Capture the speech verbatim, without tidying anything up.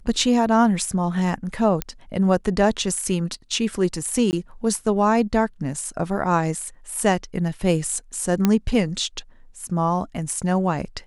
but she had on her small hat and coat, and what the Duchess seemed chiefly to see was the wide darkness of her eyes, set in a face suddenly pinched, small and snow-white,